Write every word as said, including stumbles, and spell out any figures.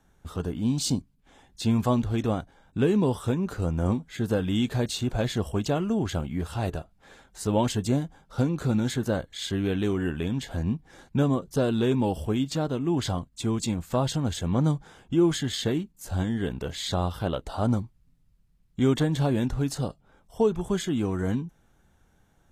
和的音信，警方推断雷某很可能是在离开棋牌室回家路上遇害的，死亡时间很可能是在十月六日凌晨。那么在雷某回家的路上究竟发生了什么呢？又是谁残忍地杀害了他呢？有侦查员推测，会不会是有人